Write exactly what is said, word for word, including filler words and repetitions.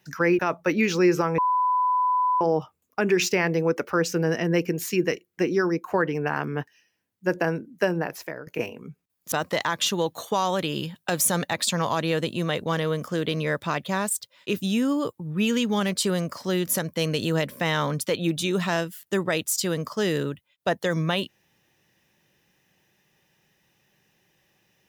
great up, but usually as long as you're understanding with the person and, and they can see that that you're recording them, that then then that's fair game. About the actual quality of some external audio that you might want to include in your podcast. If you really wanted to include something that you had found that you do have the rights to include, but there might